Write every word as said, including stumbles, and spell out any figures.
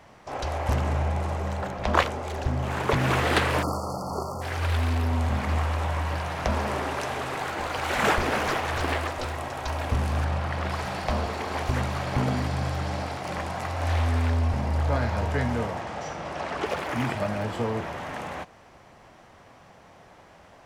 在海边的渔船来说，